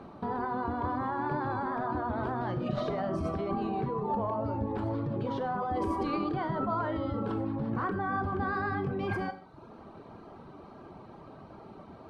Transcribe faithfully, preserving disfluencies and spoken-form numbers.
Ни счастья, ни любовь, ни жалости, ни боль. Она луна.